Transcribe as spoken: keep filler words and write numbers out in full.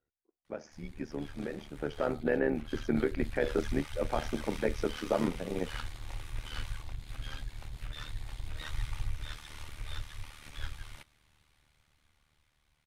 Was Sie gesunden Menschenverstand nennen, ist in Wirklichkeit das Nicht-Erfassen komplexer Zusammenhänge.